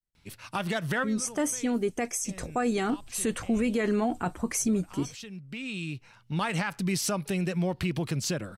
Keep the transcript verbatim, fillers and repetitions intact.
Une station des taxis troyens se trouve également à proximité.